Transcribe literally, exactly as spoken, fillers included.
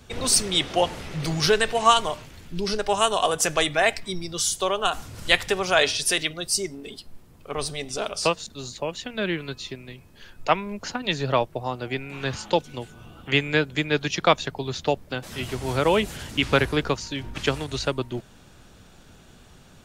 Мінус Міпо. Дуже непогано. Дуже непогано, але це байбек і мінус сторона. Як ти вважаєш, чи це рівноцінний розмін зараз? Зовсім не рівноцінний. Там Ксані зіграв погано, він не стопнув. Він не, він не дочекався, коли стопне його герой, і перекликав, підтягнув до себе дух.